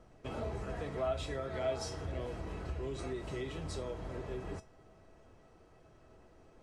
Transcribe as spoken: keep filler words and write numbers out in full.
I think last year our guys, you know, rose to the occasion. So it, it's